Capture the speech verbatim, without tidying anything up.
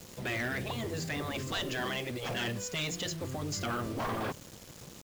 Baer, he and his family fled Germany to the United States just before the start of World War